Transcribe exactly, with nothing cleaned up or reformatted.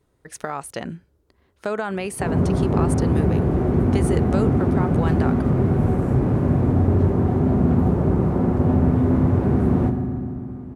works for Austin. Vote on May seventh to keep Austin moving. Visit vote for prop one dot com.